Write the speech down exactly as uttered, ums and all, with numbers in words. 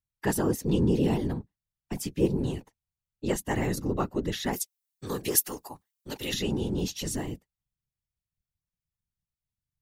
казалось мне нереальным, а теперь нет. Я стараюсь глубоко дышать, но без толку, напряжение не исчезает.